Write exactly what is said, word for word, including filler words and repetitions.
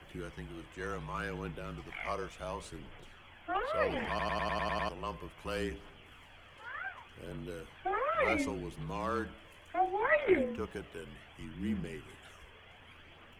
to, I think it was Jeremiah, went down to the potter's house and saw the, pot, the lump of clay, and the uh, vessel was marred. He took it and he remade it.